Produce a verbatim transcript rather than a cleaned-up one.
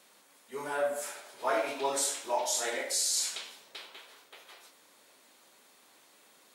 you have y equals log sin x